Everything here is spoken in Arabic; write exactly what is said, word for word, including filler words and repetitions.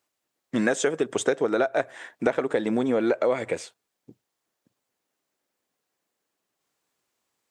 الناس شافت البوستات ولا لأ، دخلوا كلموني ولا لأ، وهكذا.